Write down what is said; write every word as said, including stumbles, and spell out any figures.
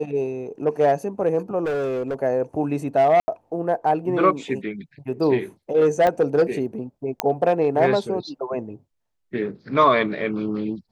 eh, lo que hacen, por ejemplo, lo, de, lo que publicitaba una, alguien en, en YouTube. Sí. Exacto, el dropshipping, sí. Que compran en Amazon y lo venden. Sí. No, en, en